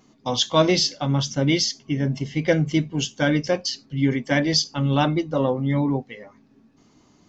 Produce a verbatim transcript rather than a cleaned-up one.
Els codis amb asterisc identifiquen tipus d'hàbitats prioritaris en l'àmbit de la Unió Europea.